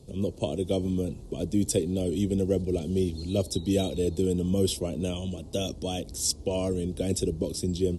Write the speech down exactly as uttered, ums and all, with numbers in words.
I'm not part of the government, but I do take note. Even a rebel like me would love to be out there doing the most right now on my dirt bike, sparring, going to the boxing gym.